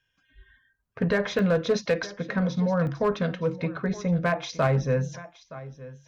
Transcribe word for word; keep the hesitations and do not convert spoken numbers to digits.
Production logistics becomes more important with decreasing batch sizes.